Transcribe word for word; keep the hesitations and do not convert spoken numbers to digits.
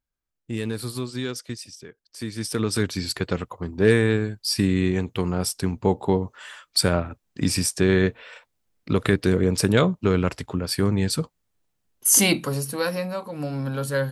Y en esos dos días, ¿qué hiciste? ¿Sí hiciste los ejercicios que te recomendé? ¿Sí entonaste un poco? O sea, ¿hiciste lo que te había enseñado? Lo de la articulación y eso. Sí, pues estuve haciendo como los, ej-